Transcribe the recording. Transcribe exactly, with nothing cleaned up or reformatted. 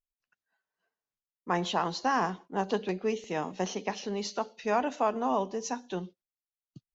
Mae'n siawns dda nad ydw i'n gweithio, felly gallwn ni stopio ar y ffordd nôl dydd Sadwrn.